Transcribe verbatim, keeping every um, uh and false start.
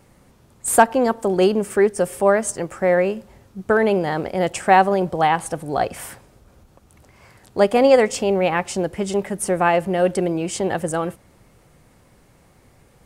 sucking up the laden fruits of forest and prairie, burning them in a traveling blast of life. Like any other chain reaction, the pigeon could survive no diminution of his own